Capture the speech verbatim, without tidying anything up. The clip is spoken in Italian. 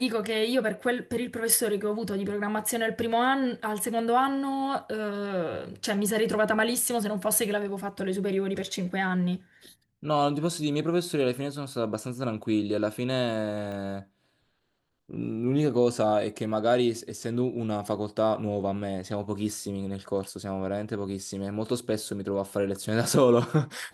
Dico che io per, quel- per il professore che ho avuto di programmazione al primo anno, al secondo anno, eh, cioè mi sarei trovata malissimo se non fosse che l'avevo fatto alle superiori per cinque anni. No, non ti posso dire, i miei professori alla fine sono stati abbastanza tranquilli. Alla fine mm, l'unica cosa è che magari es- essendo una facoltà nuova a me, siamo pochissimi nel corso, siamo veramente pochissimi e molto spesso mi trovo a fare lezioni da solo.